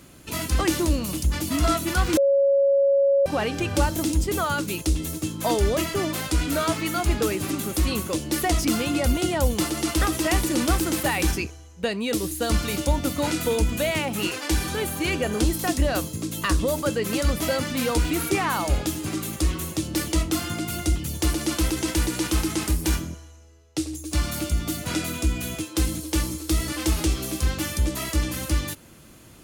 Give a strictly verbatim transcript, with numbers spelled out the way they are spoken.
oito um nove nove quatro quatro dois nove ou oito um nove nove dois cinco cinco sete seis seis um. Acesse o nosso site danilo sample ponto com ponto br. Nos siga no Instagram, arroba Danilo Sample Oficial.